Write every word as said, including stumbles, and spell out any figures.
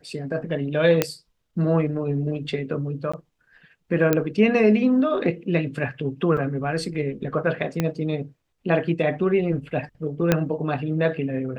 Accident Tactical lo es muy, muy, muy cheto, muy top. Pero lo que tiene de lindo es la infraestructura. Me parece que la costa argentina tiene la arquitectura y la infraestructura es un poco más linda que la de